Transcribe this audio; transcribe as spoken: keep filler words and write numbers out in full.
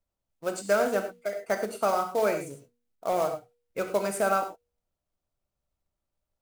Vou te dar um exemplo. Quer, quer que eu te fale uma coisa? Ó, eu comecei a...